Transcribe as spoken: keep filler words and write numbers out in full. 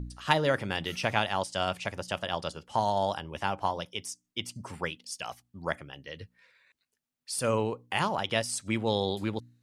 highly recommended. Check out Elle stuff. Check out the stuff that Elle does with Paul and without Paul. Like it's it's great stuff. Recommended. So Elle, I guess we will we will